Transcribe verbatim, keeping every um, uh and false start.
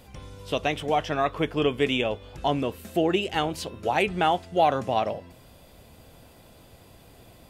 So thanks for watching our quick little video on the forty ounce wide mouth water bottle.